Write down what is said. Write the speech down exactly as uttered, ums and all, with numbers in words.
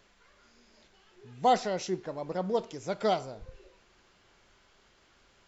Ваша ошибка в обработке заказа.